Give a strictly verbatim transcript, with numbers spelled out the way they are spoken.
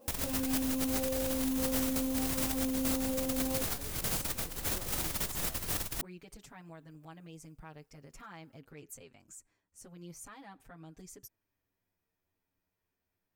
where you get to try more than one amazing product at a time at great savings. So when you sign up for a monthly subscription,